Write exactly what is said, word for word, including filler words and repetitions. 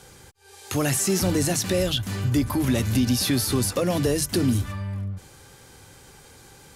Pour la saison des asperges, découvre la délicieuse sauce hollandaise Tommy.